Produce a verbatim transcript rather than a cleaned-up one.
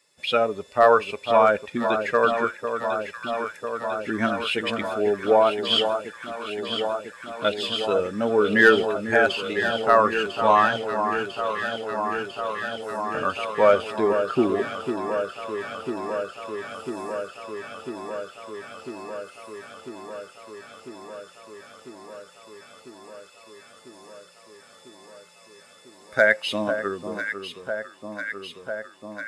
out of the power supply to the charger, three hundred sixty-four watts. That's uh, nowhere near the capacity of the power supply. Our supply is still cool. Packs on, or the packs on, packs on, packs on.